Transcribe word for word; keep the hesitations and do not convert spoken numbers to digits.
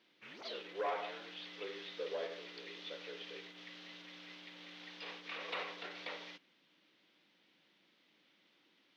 Rogers, please, the wife of the Secretary of State.